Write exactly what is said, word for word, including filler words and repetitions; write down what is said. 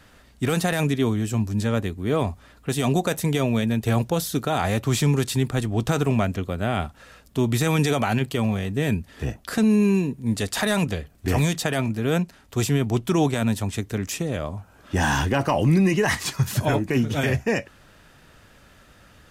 이런 차량들이 오히려 좀 문제가 되고요. 그래서 영국 같은 경우에는 대형 버스가 아예 도심으로 진입하지 못하도록 만들거나 또 미세먼지가 많을 경우에는 네. 큰 이제 차량들, 네. 경유 차량들은 도심에 못 들어오게 하는 정책들을 취해요. 야, 아까 없는 얘기는 아니었어요. 어, 그러니까 이게. 네.